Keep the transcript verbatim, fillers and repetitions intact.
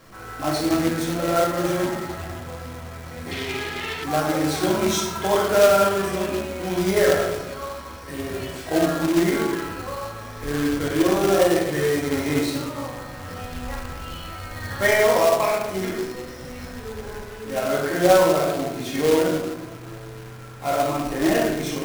máxima dimensión de la revolución, la dimensión histórica de la revolución pudiera eh, concluir el periodo de, de diligencia, pero a partir de haber creado las condiciones para mantener y